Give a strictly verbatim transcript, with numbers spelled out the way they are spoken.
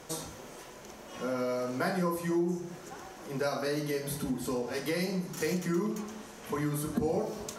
Uh, many of you in the away games too. So again, thank you for your support.